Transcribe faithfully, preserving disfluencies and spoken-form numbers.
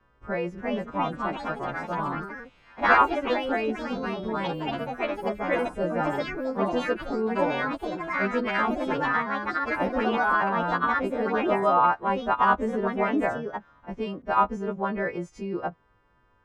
Praise within the context of our song. And often praise can be blamed for criticism, or disapproval, or denouncing. I think uh, it could look a lot like the opposite of wonder. I think the opposite of wonder is to